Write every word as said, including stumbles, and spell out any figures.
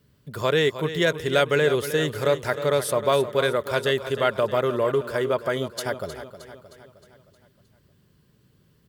ଘରେ ଏକୁଟିଆ ଥିଲାବେଳେ ରୋଷେଇ ଘର ଥାକର ସବା ଉପରେ ରଖାଯାଇଥିବା ଡବାରୁ ଲଡ଼ୁ ଖାଇବା ପାଇଁ ଇଚ୍ଛା କଲା ।